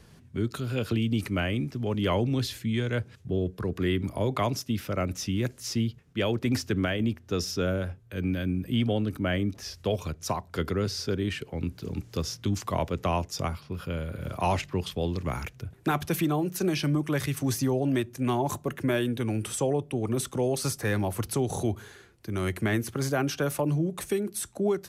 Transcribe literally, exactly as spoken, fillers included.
Wirklich eine kleine Gemeinde, die ich auch führen muss, wo die Probleme auch ganz differenziert sind. Ich bin allerdings der Meinung, dass äh, eine, eine Einwohnergemeinde doch ein Zacken grösser ist und, und dass die Aufgaben tatsächlich äh, anspruchsvoller werden. Neben den Finanzen ist eine mögliche Fusion mit Nachbargemeinden und Solothurn ein grosses Thema für Zuchu. Der neue Gemeindepräsident Stefan Hug findet es gut,